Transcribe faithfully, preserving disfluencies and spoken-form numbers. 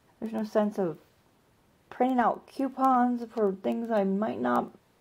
There's no sense of printing out coupons for things I might not